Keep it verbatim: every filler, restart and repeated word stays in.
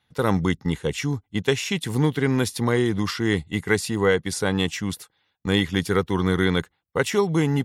Автором быть не хочу, и тащить внутренность моей души и красивое описание чувств на их литературный рынок почел бы не